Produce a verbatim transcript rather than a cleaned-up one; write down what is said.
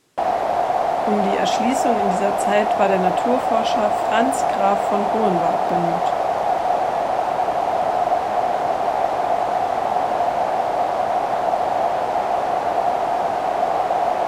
Um die Erschließung in dieser Zeit war der Naturforscher Franz Graf von Hohenwart bemüht.